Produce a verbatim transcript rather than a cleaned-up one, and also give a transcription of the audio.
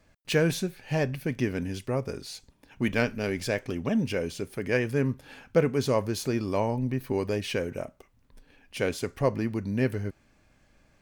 Joseph had forgiven his brothers. We don't know exactly when Joseph forgave them, but it was obviously long before they showed up. Joseph probably would never have